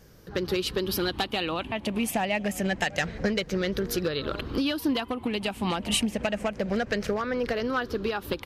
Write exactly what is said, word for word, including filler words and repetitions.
Pentru ei și pentru sănătatea lor ar trebui să aleagă sănătatea în detrimentul țigărilor. Eu sunt de acord cu legea fumatului și mi se pare foarte bună pentru oamenii care nu ar trebui afectați